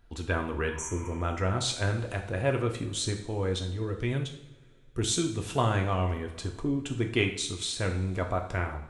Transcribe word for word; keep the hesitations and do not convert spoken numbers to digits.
down the red through the Madras, and at the head of a few sepoys and Europeans, pursued the flying army of Tipu to the gates of Seringapatam.